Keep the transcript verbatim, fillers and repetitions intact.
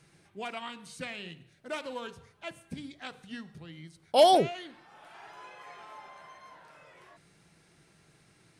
what I'm saying. In other words, S T F U, please. Oh. Okay?